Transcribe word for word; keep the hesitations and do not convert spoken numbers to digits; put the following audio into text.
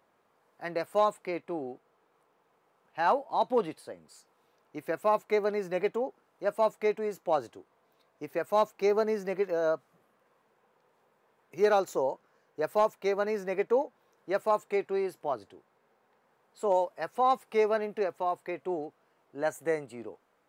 and f of k two have opposite signs. If f of k one is negative, f of k two is positive. If f of k one is negative, uh, here also f of k one is negative, f of k two is positive. So, f of k one into f of k two less than zero.